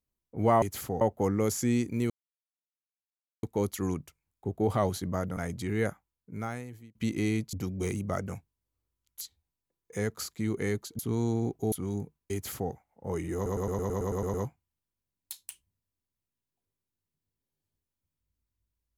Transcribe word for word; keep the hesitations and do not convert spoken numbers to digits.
wa ọkọ̀ lọ sí New Court Road, Cocoa House, Ìbàdàn, Nàìjíríà, nine V P H Dùgbẹ̀, Ìbàdàn, X Q X two oh two eight four, Ọ̀yọ́.